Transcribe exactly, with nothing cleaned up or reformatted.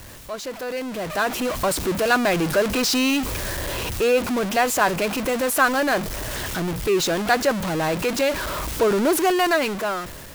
अशे तरेन घेतात ही हॉस्पिटलां मॅडिकल केशी. एक म्हटल्यार सारकें कितें तें सांगनात आनी पेशंटाचे भलायकेचें पडूनच गेल्लें ना हेंकां.